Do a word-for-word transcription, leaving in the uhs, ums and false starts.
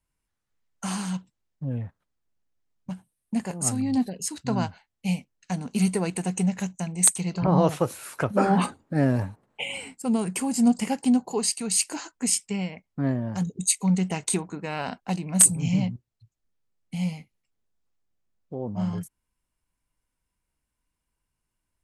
あええ、あ、ま、なんかそういうあの、なんかソフトは、うん。ええ、あの、入れてはいただけなかったんですけれどああ、も、そうですか。もうええ、その教授の手書きの公式を四苦八苦して、ええ。あの、打ち込んでた記憶がありますね。ええ。そうなんああ。です。